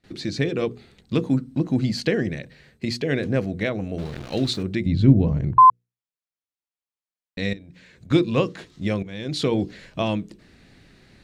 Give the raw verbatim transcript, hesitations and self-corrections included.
his head up. Look who look who he's staring at. He's staring at Neville Gallimore and Osa Odighizuwa and and good luck, young man. So um,